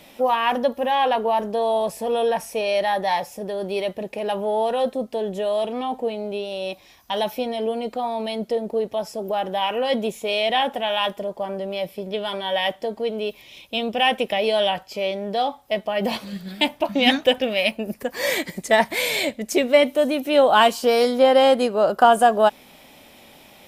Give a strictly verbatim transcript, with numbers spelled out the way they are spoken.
Guardo, però la guardo solo la sera adesso, devo dire, perché lavoro tutto il giorno, quindi alla fine l'unico momento in cui posso guardarlo è di sera, tra l'altro quando i miei figli vanno a letto, quindi in pratica io l'accendo e poi, dopo, Mhm. e poi mi Mhm. addormento. Cioè, ci metto di più a scegliere di co- cosa guardare.